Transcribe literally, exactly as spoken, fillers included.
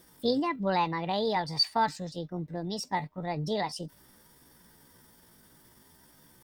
Illa volem agrair els esforços i compromís per corregir la situació.